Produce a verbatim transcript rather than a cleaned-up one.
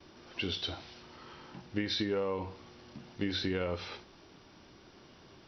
just V C O, V C F,